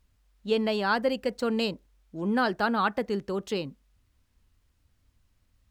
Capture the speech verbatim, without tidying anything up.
என்னை ஆதரிக்கச் சொன்னேன், உன்னால்தான் ஆட்டத்தில் தோற்றேன்.